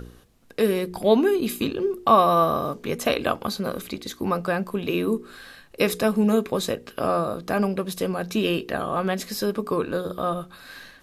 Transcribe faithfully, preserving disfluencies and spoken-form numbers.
øh, grumme i film og bliver talt om og sådan noget, fordi det skulle man gerne kunne leve efter hundrede procent, og der er nogen, der bestemmer diæter, og man skal sidde på gulvet, og